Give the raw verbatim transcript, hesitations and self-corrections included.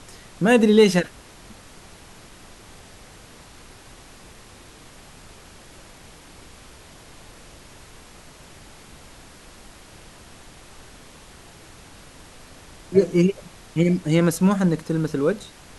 ما ادري ليش. هي هي هي مسموح انك تلمس الوجه؟